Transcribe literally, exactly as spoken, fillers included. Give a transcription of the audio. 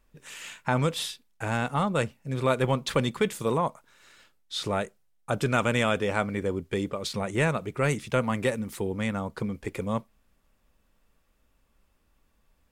How much uh, are they? And he was like, they want twenty quid for the lot. It's like, I didn't have any idea how many there would be, but I was like, yeah, that'd be great if you don't mind getting them for me, and I'll come and pick them up.